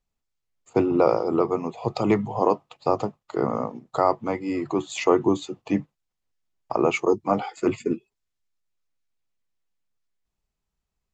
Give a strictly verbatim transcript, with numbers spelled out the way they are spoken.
في اللبن وتحط عليه البهارات بتاعتك، آه، مكعب ماجي، جوز شوية جوز الطيب، على شوية ملح فلفل.